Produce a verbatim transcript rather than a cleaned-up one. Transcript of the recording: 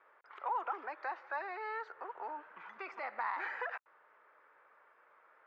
Oh, don't make that face. Uh-oh. Fix that back.